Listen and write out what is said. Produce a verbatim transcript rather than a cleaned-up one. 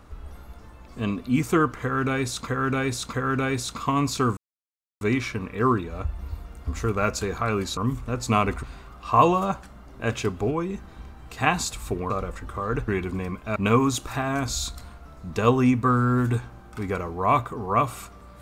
An Ether Paradise, Paradise, Paradise Conservation Area. I'm sure that's a highly... That's not a... Hala Echaboy. Cast form. Sought after card. Creative name. Nose Pass. Delibird. We got a Rock Ruff.